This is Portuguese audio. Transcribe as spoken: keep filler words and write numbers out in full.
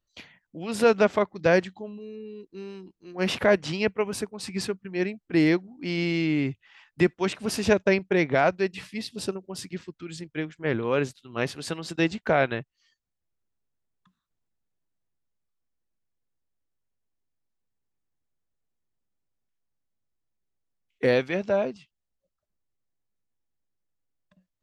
usa da faculdade como um, um, uma escadinha para você conseguir seu primeiro emprego e depois que você já está empregado, é difícil você não conseguir futuros empregos melhores e tudo mais se você não se dedicar, né? É verdade.